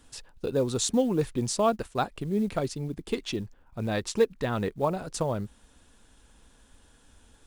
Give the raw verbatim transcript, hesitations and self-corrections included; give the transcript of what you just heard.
that there was a small lift inside the flat communicating with the kitchen, and they had slipped down it one at a time.